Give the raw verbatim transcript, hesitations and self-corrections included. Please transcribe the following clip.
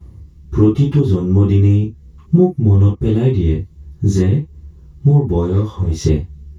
প্ৰতিটো জন্মদিনেই মোক মনত পেলাই দিয়ে যে মোৰ বয়স হৈছে।